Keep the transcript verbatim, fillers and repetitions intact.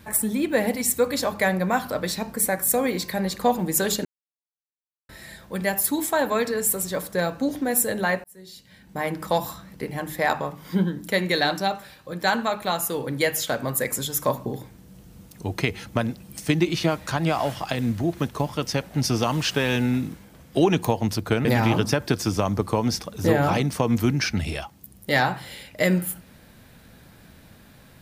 Liebe hätte ich es wirklich auch gern gemacht, aber ich habe gesagt, sorry, ich kann nicht kochen, wie soll ich denn? Und der Zufall wollte es, dass ich auf der Buchmesse in Leipzig meinen Koch, den Herrn Färber, kennengelernt habe. Und dann war klar so, und jetzt schreibt man ein sächsisches Kochbuch. Okay, man, finde ich ja, kann ja auch ein Buch mit Kochrezepten zusammenstellen, ohne kochen zu können, wenn ja. du die Rezepte zusammenbekommst, so ja. rein vom Wünschen her. Ja, ähm,